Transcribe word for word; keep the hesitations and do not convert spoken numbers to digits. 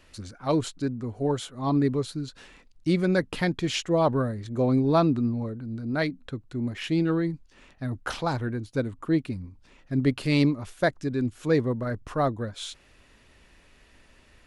ousted the horse omnibuses, even the Kentish strawberries going Londonward in the night took to machinery and clattered instead of creaking, and became affected in flavor by progress.